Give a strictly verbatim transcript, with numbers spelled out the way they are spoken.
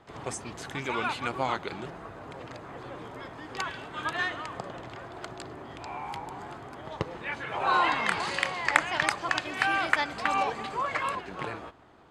Was denn? Das klingt aber nicht in der Waage, ne?